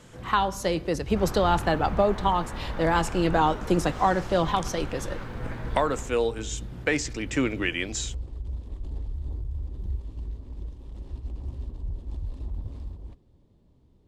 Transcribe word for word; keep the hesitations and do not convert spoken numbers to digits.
How safe is it? People still ask that about Botox. They're asking about things like Artefill. How safe is it? Artefill is basically two ingredients.